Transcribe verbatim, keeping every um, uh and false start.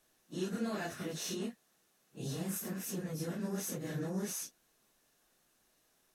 Игнор отключи. Я инстинктивно дернулась, обернулась.